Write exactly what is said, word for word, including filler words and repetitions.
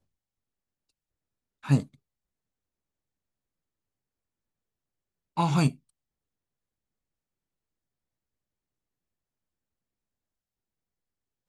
はい。あ、はい。